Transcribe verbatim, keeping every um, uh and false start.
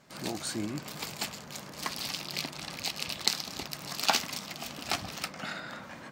We'll see.